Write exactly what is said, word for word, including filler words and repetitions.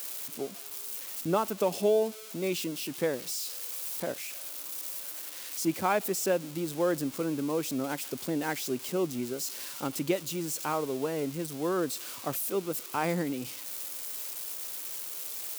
not that the whole nation should perish. Perish. See, Caiaphas said these words and put into motion the, actually, the plan to actually kill Jesus, um, to get Jesus out of the way. And his words are filled with irony.